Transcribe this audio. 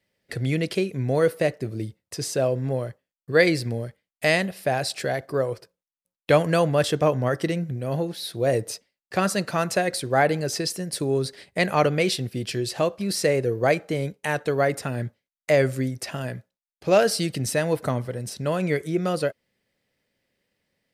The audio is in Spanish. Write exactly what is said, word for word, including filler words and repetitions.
communicate more effectively to sell more, raise more, and fast-track growth. Don't know much about marketing? No sweat. Constant Contact's writing assistant tools and automation features help you say the right thing at the right time every time. Plus, you can send with confidence, knowing your emails are